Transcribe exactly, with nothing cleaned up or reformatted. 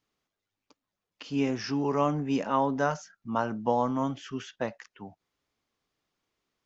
Kie ĵuron vi aŭdas, malbonon suspektu.